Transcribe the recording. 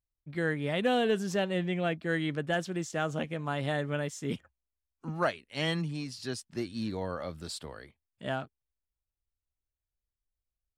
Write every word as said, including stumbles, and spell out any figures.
Gurgi. I know that doesn't sound anything like Gurgi, but that's what he sounds like in my head when I see him. Right. And he's just the Eeyore of the story. Yeah.